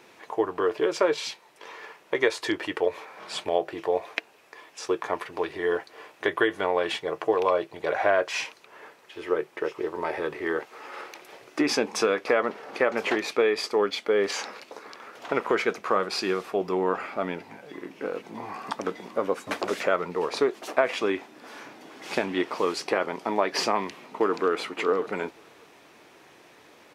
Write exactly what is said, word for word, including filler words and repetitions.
quarter berth here. It's, I guess two people, small people, sleep comfortably here. Got great ventilation, got a port light, and you got a hatch, which is right directly over my head here. Decent uh, cabinet, cabinetry space, storage space. And of course you got the privacy of a full door, I mean, uh, of, a, of, a, of a cabin door. So it actually can be a closed cabin, unlike some quarter berths which are open and